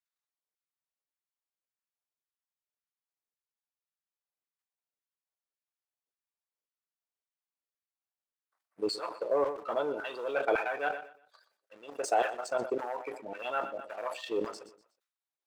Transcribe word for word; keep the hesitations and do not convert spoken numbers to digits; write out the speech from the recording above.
بالضبط آه، وكمان عايز أقول لك على حاجة، إن أنت ساعات مثلًا في مواقف معيّنة ما بتعرفش مثلًا